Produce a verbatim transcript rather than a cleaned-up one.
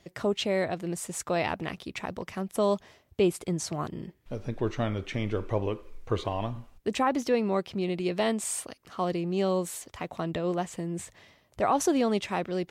co-chair of the Missisquoi Abenaki Tribal Council based in Swanton. I think we're trying to change our public persona. The tribe is doing more community events like holiday meals, taekwondo lessons. They're also the only tribe really